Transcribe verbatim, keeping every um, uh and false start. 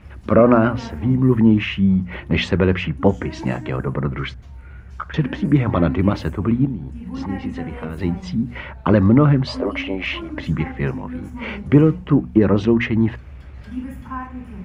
Pro nás výmluvnější než sebelepší popis nějakého dobrodružství. Před příběhem pana Dimase to byl jiný, z něj sice vycházející, ale mnohem stručnější příběh filmový. Bylo tu i rozloučení v